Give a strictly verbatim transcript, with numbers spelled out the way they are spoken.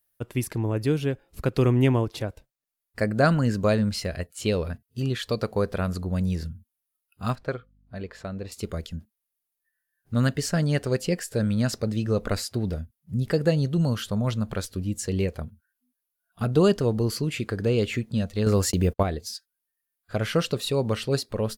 латвийской молодежи, в котором не молчат. Когда мы избавимся от тела или что такое трансгуманизм? Автор Александр Степакин. На написание этого текста меня сподвигла простуда. Никогда не думал, что можно простудиться летом. А до этого был случай, когда я чуть не отрезал себе палец. Хорошо, что все обошлось просто